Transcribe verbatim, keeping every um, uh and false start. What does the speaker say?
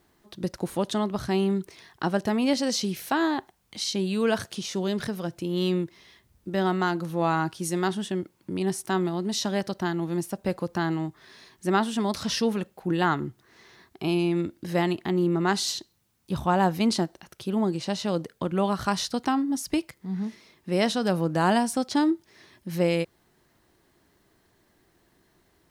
בתקופות שונות בחיים, אבל תמיד יש איזו שאיפה שיהיו לך כישורים חברתיים ברמה גבוהה, כי זה משהו שמן הסתם מאוד משרת אותנו ומספק אותנו. זה משהו שמאוד חשוב לכולם. ואני אני ממש יכולה להבין שאת את כאילו מרגישה שעוד עוד לא רכשת אותם מספיק, mm-hmm. ויש עוד עבודה לעשות שם, ו...